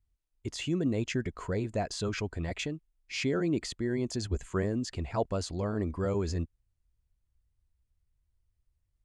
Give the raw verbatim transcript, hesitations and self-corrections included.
It's human nature to crave that social connection. Sharing experiences with friends can help us learn and grow as individuals.